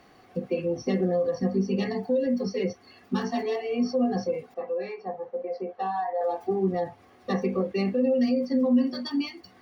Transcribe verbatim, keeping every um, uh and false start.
este, iniciando una educación física en la escuela. Entonces, más allá de eso, bueno, se desarrolla la refugio tal, la vacuna, ya se contempla, pero en ese momento también